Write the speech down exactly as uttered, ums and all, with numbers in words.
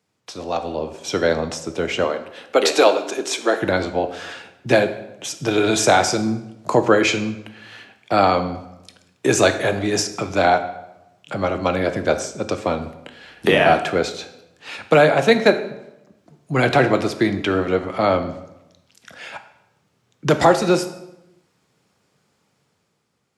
to the level of surveillance that they're showing. But yeah. still, it's, it's recognizable that, that an assassin corporation um, is like envious of that amount of money. I think that's that's a fun yeah. uh, twist. But I, I think that when I talked about this being derivative, um, the parts of this